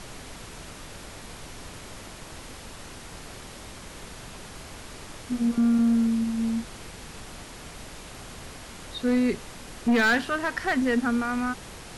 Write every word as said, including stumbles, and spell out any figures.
嗯，所以女儿说她看见她妈妈